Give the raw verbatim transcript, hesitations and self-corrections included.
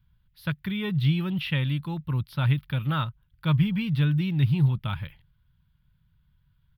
सक्रिय जीवन शैली को प्रोत्साहित करना कभी भी जल्दी नहीं होता है।